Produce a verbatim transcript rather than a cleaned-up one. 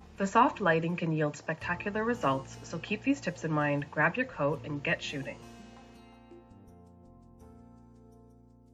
The soft lighting can yield spectacular results, so keep these tips in mind, grab your coat, and get shooting.